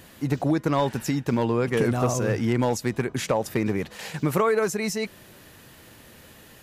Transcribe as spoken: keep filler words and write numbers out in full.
in den guten alten Zeiten mal schauen, genau. ob das äh, jemals wieder stattfinden wird. Wir freuen uns riesig.